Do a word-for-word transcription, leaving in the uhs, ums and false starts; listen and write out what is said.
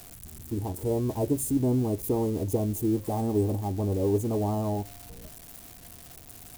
We have him. I can see them, like, throwing a Gen two banner. We haven't had one of those in a while.